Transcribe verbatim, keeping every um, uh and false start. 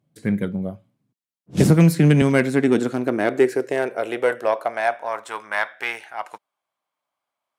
Explain कर दूंगा। इस वक्त हम स्क्रीन पे न्यू मेट्रो सिटी गुजर खान का मैप देख सकते हैं, अर्ली बर्ड ब्लॉक का मैप, और जो मैप पे आपको